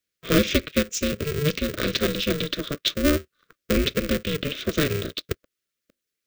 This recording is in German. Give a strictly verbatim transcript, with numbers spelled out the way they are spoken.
Häufig wird sie in mittelalterlicher Literatur und in der Bibel verwendet.